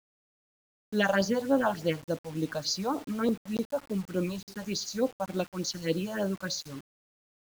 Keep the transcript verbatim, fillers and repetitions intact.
La reserva dels drets de publicació no implica compromís d'edició per la Conselleria d'Educació.